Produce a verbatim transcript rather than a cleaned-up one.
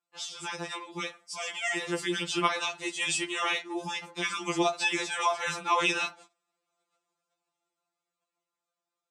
是在他将不会，所以别人也是非常直白的，给决取名为骨灰。对这么说，这个形容还是很到位的。